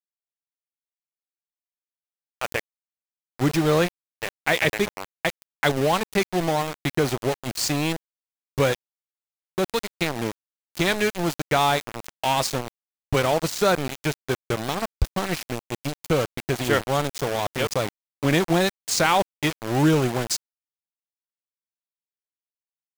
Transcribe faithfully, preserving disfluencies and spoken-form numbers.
Would you really? I, I think I, I want to take Lamar because of what we've seen, but let's look at Cam Newton. Cam Newton was the guy who was awesome, but all of a sudden, just the, the amount of punishment that he took because he sure. was running so often, yep. it's like when it went south, it really went south.